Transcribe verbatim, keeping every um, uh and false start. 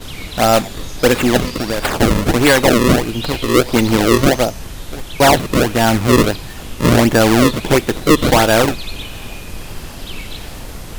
Uh, but if you want to see that, well, here I got a walk. You can take a look in here. We have a flat floor down here, and uh, we need to take the first flat out.